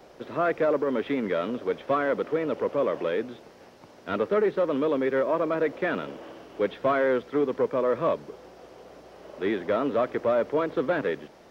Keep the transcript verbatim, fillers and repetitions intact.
High-caliber machine guns which fire between the propeller blades, and a thirty-seven millimeter automatic cannon which fires through the propeller hub. These guns occupy points of vantage